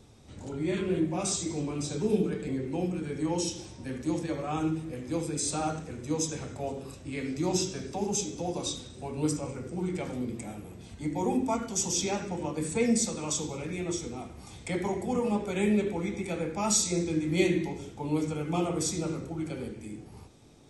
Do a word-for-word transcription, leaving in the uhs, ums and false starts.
Gobierne en paz y con mansedumbre en el nombre de Dios, del Dios de Abraham, el Dios de Isaac, el Dios de Jacob y el Dios de todos y todas por nuestra República Dominicana. Y por un pacto social por la defensa de la soberanía nacional, que procura una perenne política de paz y entendimiento con nuestra hermana vecina República de Haití.